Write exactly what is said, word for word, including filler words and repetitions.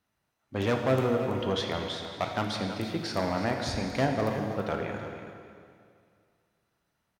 Vegeu quadre de puntuacions per camps científics en l'annex cinquè de la convocatòria.